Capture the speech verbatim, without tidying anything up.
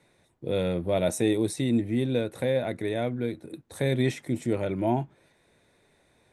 Euh, voilà, c'est aussi une ville très agréable, très riche culturellement.